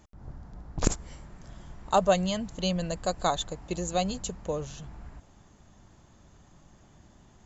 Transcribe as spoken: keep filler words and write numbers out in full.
абонент временно какашка перезвоните позже